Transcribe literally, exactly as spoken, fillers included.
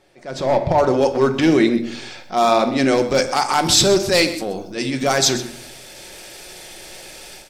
That's all part of what we're doing, um, you know, but I, I'm so thankful that you guys are